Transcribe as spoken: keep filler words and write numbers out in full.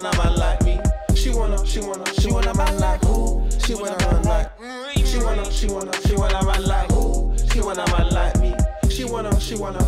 a man like me. She wanna, she wanna, she wanna man like who? She wanna man like. She wanna, she wanna, she wanna man like who? She wanna man like me. She wanna, she wanna,